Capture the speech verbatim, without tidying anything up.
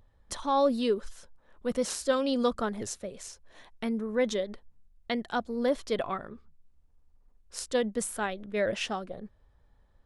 tall youth with a stony look on his face and rigid and uplifted arm stood beside Vereshchagin.